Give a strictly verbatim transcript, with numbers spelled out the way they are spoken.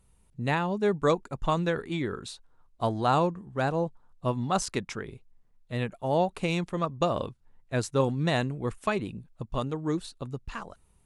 Now there broke upon their ears a loud rattle of musketry, and it all came from above, as though men were fighting upon the roofs of the palace.